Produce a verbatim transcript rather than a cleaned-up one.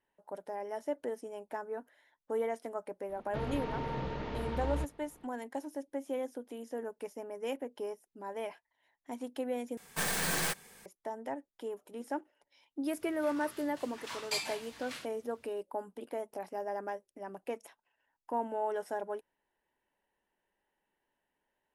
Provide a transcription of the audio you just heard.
cortar el láser, pero sin en cambio, pues ya las tengo que pegar para unir, ¿no? En dados espe bueno, en casos especiales utilizo lo que es M D F, que es madera, así que viene siendo estándar que utilizo. Y es que luego más que nada como que por los detallitos es lo que complica de trasladar la, ma la maqueta, como los árboles